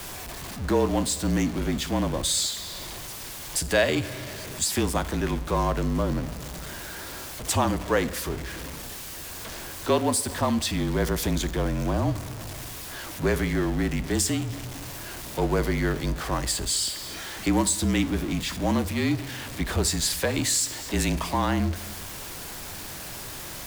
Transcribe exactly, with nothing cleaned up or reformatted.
God wants to meet with each one of us. Today, this feels like a little garden moment, a time of breakthrough. God wants to come to you whether things are going well, whether you're really busy, or whether you're in crisis. He wants to meet with each one of you because his face is inclined